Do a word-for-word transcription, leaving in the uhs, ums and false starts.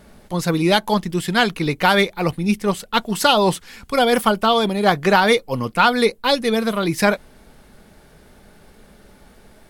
responsabilidad constitucional que le cabe a los ministros acusados por haber faltado de manera grave o notable al deber de realizar